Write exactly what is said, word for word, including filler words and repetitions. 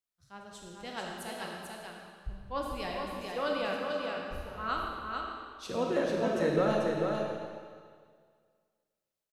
אחרי זה שהוא יותר על הצד, על הצד, הפומפוזי, האירוויזיוני, המפואר, שעוד היה, שעוד היה, לא היה, לא היה.